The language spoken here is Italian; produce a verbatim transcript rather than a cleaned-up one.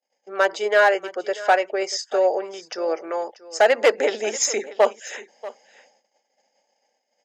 immaginare di poter fare questo ogni giorno, sarebbe bellissimo.